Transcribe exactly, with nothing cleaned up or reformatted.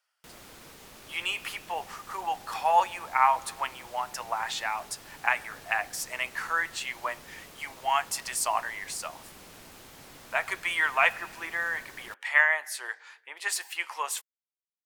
You need people who will call you out when you want to lash out at your ex and encourage you when you want to dishonor yourself. That could be your life group leader, it could be your parents, or maybe just a few close friends.